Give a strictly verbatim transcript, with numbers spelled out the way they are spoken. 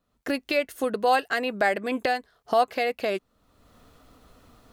cricket, football आनी badminton हो खेळ खेळ